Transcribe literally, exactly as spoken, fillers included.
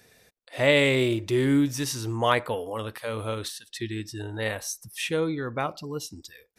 Hey dudes, this is Michael, one of the co-hosts of Two Dudes in the Nest, the show you're about to listen to.